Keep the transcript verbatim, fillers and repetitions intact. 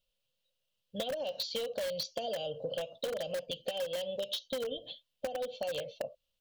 Nova acció que instal·la el corrector gramatical Language Tool per al Firefox.